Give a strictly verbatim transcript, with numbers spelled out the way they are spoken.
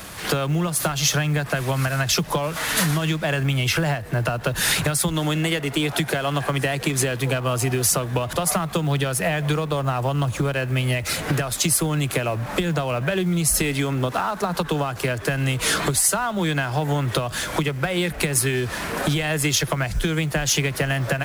mulasztás is rengeteg van, mert ennek sokkal nagyobb eredménye is lehetne. Tehát én azt mondom, hogy negyedét értük el annak, amit elképzeltünk ebben az időszakban. Azt látom, hogy az erdőradarnál vannak jó eredmények, de azt csiszolni kell. A, például a belügyminisztériumot átláthatóvá kell tenni, hogy számoljon el havonta, hogy a beérkező jelzések, amelyek törvénytelenséget jelentenek,